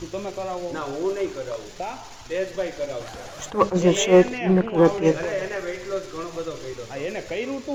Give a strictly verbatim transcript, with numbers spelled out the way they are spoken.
તમે કરાવો ના હું નહીં કરાવું કા દેશભાઈ કરાવશે તો જે છે એને વેટ લોસ ઘણો બધો કર્યો આ એને કર્યું